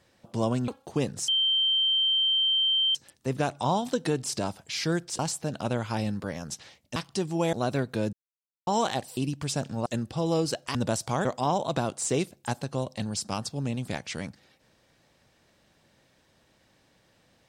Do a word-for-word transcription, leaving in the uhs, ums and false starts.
blowing quince. They've got all the good stuff, shirts less than other high-end brands, activewear, leather goods, all at eighty percent less, and polos. And the best part, they're all about safe, ethical, and responsible manufacturing.